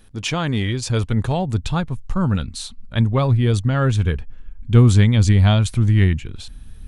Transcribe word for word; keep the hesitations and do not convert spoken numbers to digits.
The Chinese has been called the type of permanence, and well he has merited it, dozing as he has through the ages.